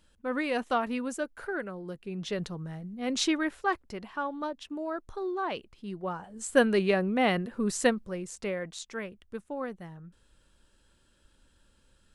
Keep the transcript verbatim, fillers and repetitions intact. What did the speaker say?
Maria thought he was a colonel-looking gentleman, and she reflected how much more polite he was than the young men who simply stared straight before them.